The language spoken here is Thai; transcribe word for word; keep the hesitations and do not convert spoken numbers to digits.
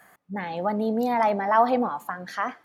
ไหนวันนี้มีอะไรมาเล่าให้หมอฟังคะ